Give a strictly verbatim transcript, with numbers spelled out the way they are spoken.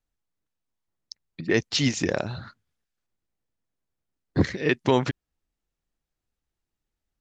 Biz etçiyiz ya. Et bonfile.